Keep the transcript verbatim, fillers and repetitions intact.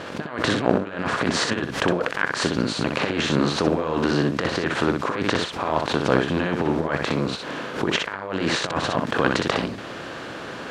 Now it is not well enough considered to what accidents and occasions the world is indebted for the greatest part of those noble writings which hourly start up to entertain.